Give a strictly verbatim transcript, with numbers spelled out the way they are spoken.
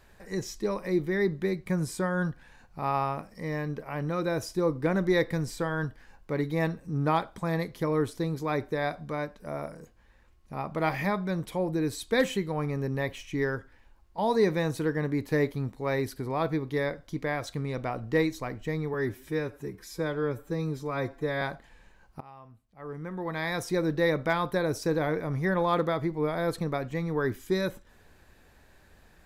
is still a very big concern, uh, and I know that's still going to be a concern. But again, not planet killers, things like that. But uh, uh, but I have been told that especially going into next year, all the events that are going to be taking place, because a lot of people get, keep asking me about dates like January fifth, et cetera, things like that. Um, I remember when I asked the other day about that, I said I, I'm hearing a lot about people asking about January fifth.